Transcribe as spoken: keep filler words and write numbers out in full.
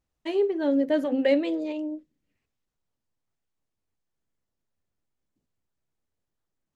Đấy, bây giờ người ta dùng đấy mới nhanh.